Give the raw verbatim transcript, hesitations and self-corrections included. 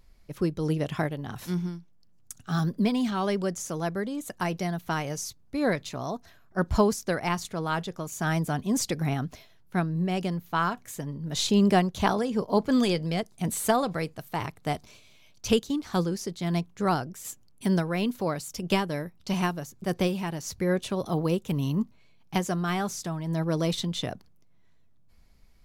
if we believe it hard enough. Mm-hmm. Um, many Hollywood celebrities identify as spiritual or post their astrological signs on Instagram, from Megan Fox and Machine Gun Kelly, who openly admit and celebrate the fact that taking hallucinogenic drugs in the rainforest together to have a, that they had a spiritual awakening as a milestone in their relationship.